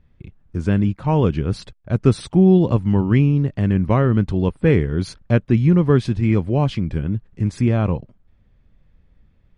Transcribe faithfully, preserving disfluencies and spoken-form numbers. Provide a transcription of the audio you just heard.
is an ecologist at the School of Marine and Environmental Affairs at the University of Washington in Seattle.